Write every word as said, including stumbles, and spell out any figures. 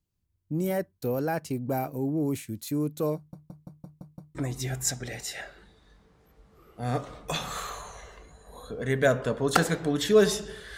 Ní ẹ̀tọ́ láti gba owó oṣù tí ó tọ́. Найдется, блядь. А, ребята, получается, как получилось.